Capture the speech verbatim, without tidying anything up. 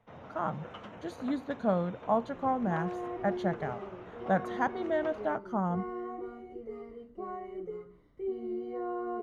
com. Just use the code AltarCallMaths at checkout. That's happy mammoth dot com.